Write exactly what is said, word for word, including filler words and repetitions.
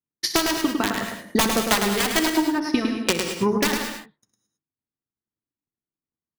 Zonas urbanas. La totalidad de la población es rural.